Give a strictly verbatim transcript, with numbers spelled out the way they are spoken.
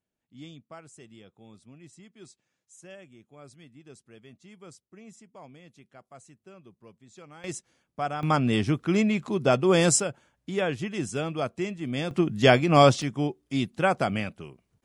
e, em parceria com os municípios, segue com as medidas preventivas, principalmente capacitando profissionais para manejo clínico da doença e agilizando o atendimento, diagnóstico e tratamento.